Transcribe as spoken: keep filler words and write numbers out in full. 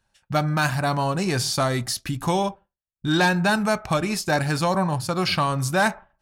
و محرمانه سایکس پیکو، لندن و پاریس در هزار و نهصد و شانزده